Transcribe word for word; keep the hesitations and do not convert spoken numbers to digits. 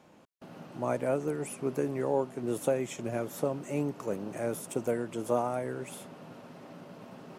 Might others within your organization have some inkling as to their desires?